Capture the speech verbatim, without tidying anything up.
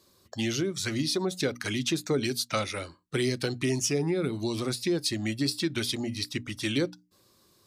ниже в зависимости от количества лет стажа. При этом пенсионеры в возрасте от семидесяти до семидесяти пяти лет